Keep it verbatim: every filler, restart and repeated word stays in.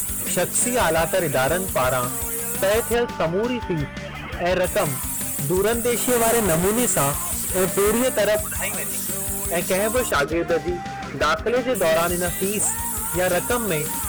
शख्सी आलातर इदारनि पारां तय थियल समूरी फीस ऐं रक़म दूरंदेशीअ वारे नमूने सां ऐं पूरीअ तरह ॿुधाई वेंदी ऐं कंहिं बि शागिर्द जी दाख़िले जे दौरान इन फीस या रक़म में